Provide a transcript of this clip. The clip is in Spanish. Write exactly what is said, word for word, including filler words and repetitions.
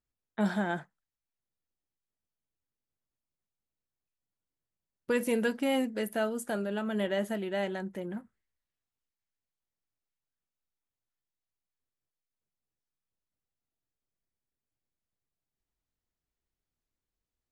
Ajá. Pues siento que estaba buscando la manera de salir adelante, ¿no?